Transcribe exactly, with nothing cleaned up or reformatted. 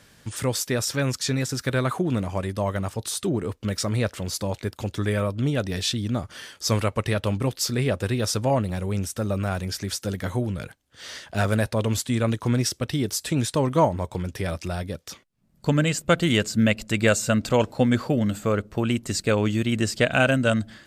De frostiga svensk-kinesiska relationerna har i dagarna fått stor uppmärksamhet från statligt kontrollerad media i Kina som rapporterat om brottslighet, resevarningar och inställda näringslivsdelegationer. Även ett av de styrande kommunistpartiets tyngsta organ har kommenterat läget. Kommunistpartiets mäktiga centralkommission för politiska och juridiska ärenden